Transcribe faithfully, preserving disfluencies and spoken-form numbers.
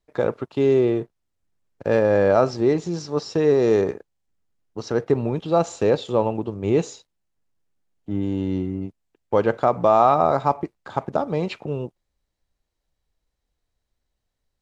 cara, porque é, às vezes você, você vai ter muitos acessos ao longo do mês e pode acabar rapi- rapidamente com